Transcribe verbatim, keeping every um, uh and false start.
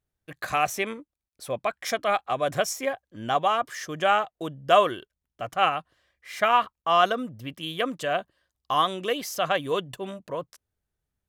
खासिम् स्वपक्षतः अवधस्य नवाब् शुजा उद् दौल् तथा शाह् आलम् द्वितीयं च आङ्ग्लैः सह योद्धुं प्रोत्साहयन्।